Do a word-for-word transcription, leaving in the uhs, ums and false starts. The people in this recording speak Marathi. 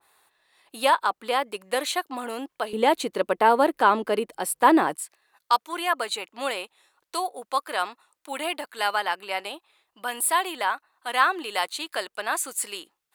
या आपल्या दिग्दर्शक म्हणून पहिल्या चित्रपटावर काम करीत असतानाच अपुऱ्या बजेटमुळे तो उपक्रम पुढे ढकलावा लागल्याने भन्साळीला राम लीलाची कल्पना सुचली.